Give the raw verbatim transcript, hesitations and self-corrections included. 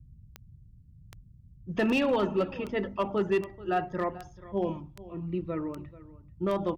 The mill was located opposite Lathrop's home on Lever Road, north of